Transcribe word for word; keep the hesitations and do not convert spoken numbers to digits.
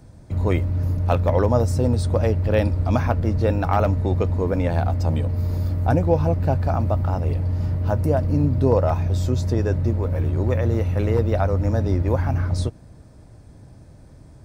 كوي halka culimada saynisku ay qireen ama xaqiijeen caalamku ka kooban yahay atamyo anigoo halka ka amba qaadaya hadii aan in door ah xusuustayda dib u celiyo ugu celiyo xilliyadii caruurnimadeedii waxaan xasuus